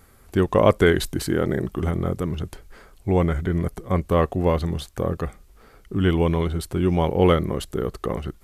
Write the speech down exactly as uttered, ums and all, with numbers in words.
tiukan ateistisia, niin kyllähän nämä tämmöiset luonnehdinnat antaa kuvaa semmoisesta aika yliluonnollisesta jumalolennoista, jotka on sitten